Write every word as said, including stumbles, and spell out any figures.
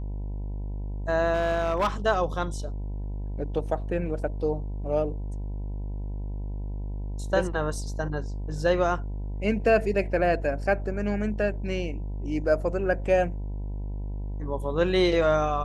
آه واحدة أو خمسة. التفاحتين اللي خدتهم غلط. بس استنى بس استنى إز- ازاي بقى؟ انت في ايدك ثلاثة، خدت منهم انت اتنين، يبقى فاضل لك كام؟ يبقى فاضل لي آه